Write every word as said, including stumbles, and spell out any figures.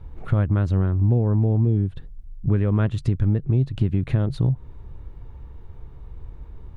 cried Mazarin, more and more moved. "Will your Majesty permit me to give you counsel?"